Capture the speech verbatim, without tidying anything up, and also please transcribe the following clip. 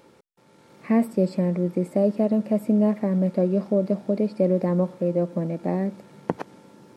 هست یه چند روزی سعی کردم کسی نفهمه تا یه خورده خودش دل و دماغ پیدا کنه. بعد